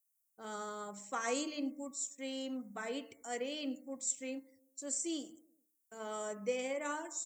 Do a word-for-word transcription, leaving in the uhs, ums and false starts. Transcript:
uh, file input stream, byte array input stream. So see, uh, there are